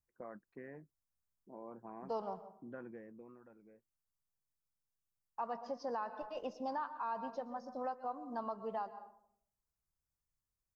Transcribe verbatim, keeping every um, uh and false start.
काट के, और हाँ, दोनों। डल गए, दोनों डल गए। अब अच्छे चला के इसमें ना आधी चम्मच से थोड़ा कम नमक भी डाल।